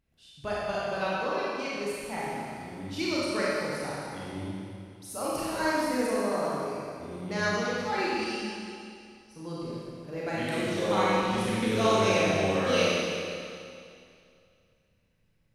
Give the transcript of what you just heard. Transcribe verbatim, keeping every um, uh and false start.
But but but I'm gonna give this cat. Mhm. She looks great first off. Mhm. Sometimes there's a line there. Now Mhm. with Cardi B, it's a little different. 'Cause everybody You knows can she's go Cardi B, you so can you be can a go little bit there. more Yeah.